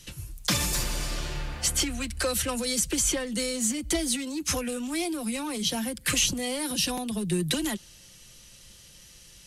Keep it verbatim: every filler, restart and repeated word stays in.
Steve Witkoff, l'envoyé spécial des États-Unis pour le Moyen-Orient, et Jared Kushner, gendre de Donald